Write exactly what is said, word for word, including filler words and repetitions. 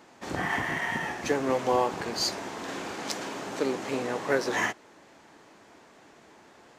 General Marcos, Filipino president.